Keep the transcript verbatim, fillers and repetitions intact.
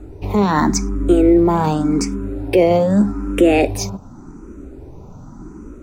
had in mind. Go get